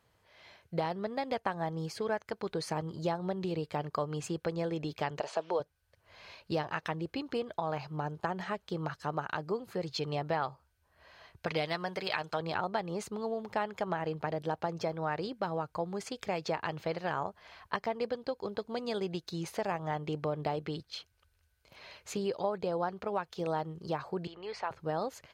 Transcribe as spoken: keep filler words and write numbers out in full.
dan menandatangani surat keputusan yang mendirikan komisi penyelidikan tersebut, yang akan dipimpin oleh mantan Hakim Mahkamah Agung Virginia Bell. Perdana Menteri Anthony Albanese mengumumkan kemarin pada delapan Januari bahwa Komisi Kerajaan Federal akan dibentuk untuk menyelidiki serangan di Bondi Beach. C E O Dewan Perwakilan Yahudi New South Wales,